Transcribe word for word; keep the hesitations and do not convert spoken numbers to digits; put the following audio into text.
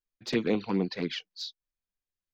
implementations